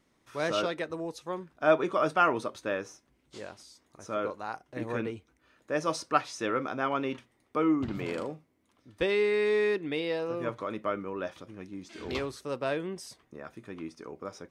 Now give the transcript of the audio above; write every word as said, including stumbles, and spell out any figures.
Where so, should I get the water from? Uh, we've got those barrels upstairs. Yes, I so forgot that already. Can, there's our splash serum, and now I need bone meal. Bone meal. I don't think I've got any bone meal left. I think I used it all. Meals for the bones? Yeah, I think I used it all, but that's okay.